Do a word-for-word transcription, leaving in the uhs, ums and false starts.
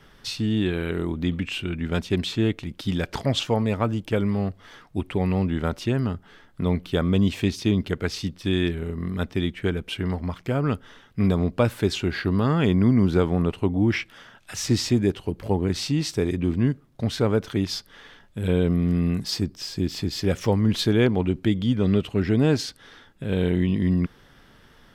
Si euh, au début de ce, du vingtième siècle et qui l'a transformé radicalement au tournant du vingtième, donc qui a manifesté une capacité euh, intellectuelle absolument remarquable. Nous n'avons pas fait ce chemin et nous, nous avons notre gauche a cessé d'être progressiste, elle est devenue conservatrice. Euh, c'est, c'est, c'est, c'est la formule célèbre de Péguy dans Notre jeunesse. Euh, une, une